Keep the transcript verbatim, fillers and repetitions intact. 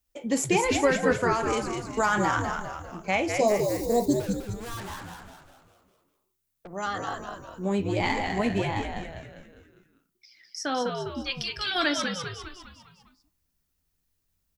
The Spanish word for frog is rana. Okay, so rana. Muy bien, muy bien. So, ¿de qué color es?